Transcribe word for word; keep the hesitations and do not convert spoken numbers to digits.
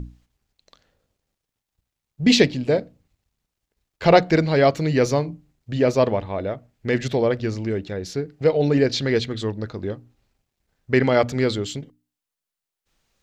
Bir şekilde karakterin hayatını yazan bir yazar var hala. Mevcut olarak yazılıyor hikayesi ve onunla iletişime geçmek zorunda kalıyor. Benim hayatımı yazıyorsun.